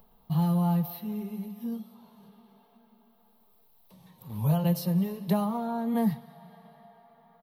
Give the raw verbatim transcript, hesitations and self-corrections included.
How I feel. Well, it's a new dawn.